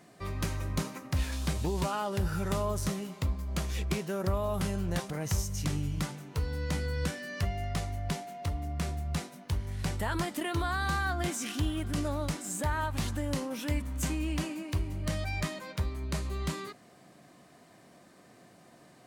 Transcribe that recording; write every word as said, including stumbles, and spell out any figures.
Бували грози і дороги непрості, та ми тримались гідно завжди у житті.